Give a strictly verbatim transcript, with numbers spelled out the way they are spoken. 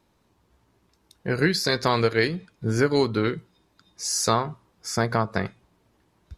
Rue Saint-André, zéro deux, cent Saint-Quentin